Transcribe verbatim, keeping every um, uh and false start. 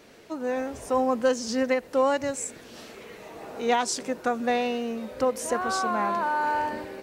Sou uma das diretoras e acho que também todos se apaixonaram.